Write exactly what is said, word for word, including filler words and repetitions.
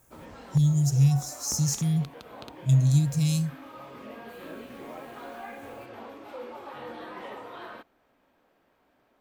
Homer's half-sister in the U K.